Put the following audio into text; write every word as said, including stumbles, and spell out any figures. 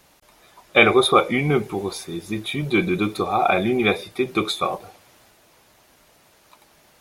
Elle reçoit une pour ses études de doctorat à l'université d'Oxford.